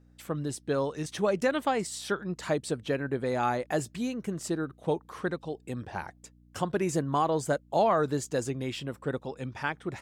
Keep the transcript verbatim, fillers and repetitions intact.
from this bill is to identify certain types of generative A I as being considered, quote, critical impact. Companies and models that are this designation of critical impact would